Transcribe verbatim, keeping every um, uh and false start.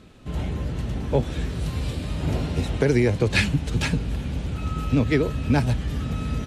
Oh, es pérdida total, total. No quedó nada.